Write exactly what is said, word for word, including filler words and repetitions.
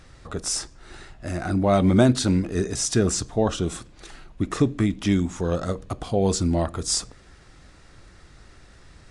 markets. Uh, and while momentum is still supportive, we could be due for a, a pause in markets